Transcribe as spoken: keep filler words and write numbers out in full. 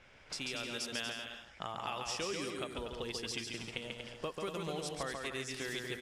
on this map. Uh, I'll show you a couple of places you can camp, but for the most part, it is very difficult.